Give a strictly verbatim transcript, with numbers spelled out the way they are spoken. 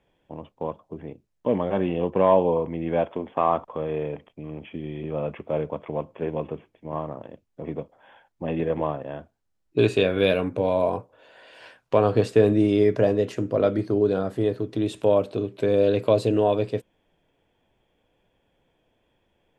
uno sport così. Poi magari lo provo, mi diverto un sacco e mm, ci vado a giocare quattro volte, tre volte a settimana, e, capito? Mai dire mai, eh. Sì, sì, è vero, è un po', un po' una questione di prenderci un po' l'abitudine, alla fine tutti gli sport, tutte le cose nuove che